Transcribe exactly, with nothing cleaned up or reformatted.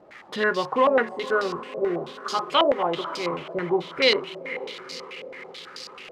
대박. 그러면 지금 뭐 가짜로 막 이렇게 그냥 높게